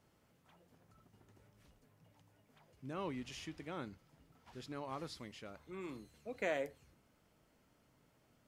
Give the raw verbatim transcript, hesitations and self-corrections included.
No, you just shoot the gun. There's no auto swing shot. Hmm, okay.